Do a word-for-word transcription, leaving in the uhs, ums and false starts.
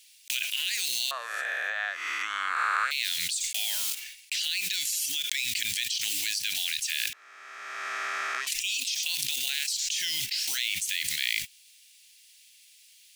But Iowa, the Rams are kind of flipping conventional wisdom on its head. Each of the last two trades they've made,